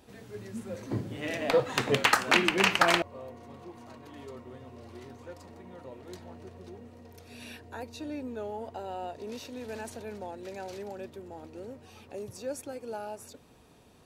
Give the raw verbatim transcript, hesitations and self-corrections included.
Yeah. We will find. Uh, Madhu, finally you're doing a movie. Is that something you had always wanted to do? Actually, no. Uh, initially, when I started modeling, I only wanted to model, and it's just like last